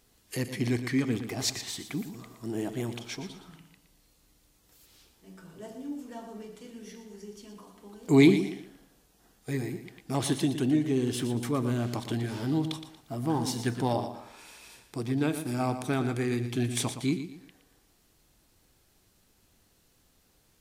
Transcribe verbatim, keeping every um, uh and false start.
Et puis le cuir et le casque, c'est tout. On n'avait rien autre chose. D'accord. L'avenue, vous la remettez le jour où vous étiez incorporé? Oui. Oui, oui. Alors c'était une tenue qui, souvent de fois, avait appartenu à un autre. Avant, c'était pas, pas du neuf. Et après, on avait une tenue de sortie.